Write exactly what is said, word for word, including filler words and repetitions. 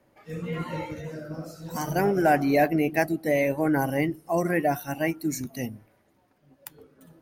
Arraunlariak nekatuta egon arren, aurrera jarraitu zuten.